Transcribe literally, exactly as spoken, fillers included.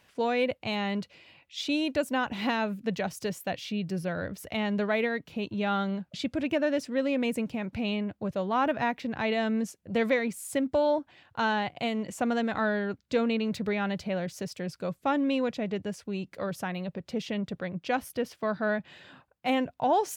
Floyd, and she does not have the justice that she deserves. And the writer, Kate Young, she put together this really amazing campaign with a lot of action items. They're very simple, uh, and some of them are donating to Breonna Taylor's sister's GoFundMe, which I did this week, or signing a petition to bring justice for her. And also